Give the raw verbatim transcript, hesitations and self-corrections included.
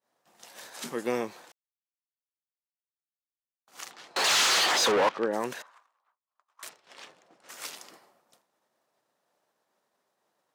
We're going to walk around.